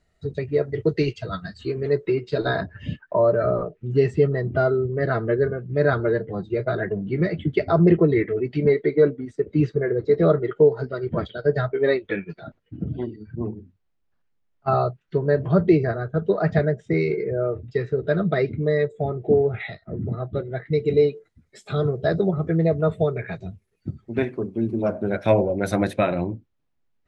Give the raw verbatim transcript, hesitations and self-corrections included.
सोचा कि अब मेरे को तेज चलाना चाहिए, मैंने तेज चलाया। और अ, जैसे हम नैनीताल में रामनगर में मैं रामनगर पहुंच गया कालाडूंगी में, क्योंकि अब मेरे को लेट हो रही थी, मेरे पे केवल बीस से तीस मिनट बचे थे और मेरे को हल्द्वानी पहुंचना था जहाँ पे मेरा इंटरव्यू था। हम्म, हम्म, आ, तो मैं बहुत तेज आ रहा था, तो अचानक से अ, जैसे होता है ना बाइक में फोन को वहां पर रखने के लिए एक स्थान होता है, तो वहां पे मैंने अपना फोन रखा था। बिल्कुल बिल्कुल आपने रखा होगा, मैं समझ पा रहा हूँ।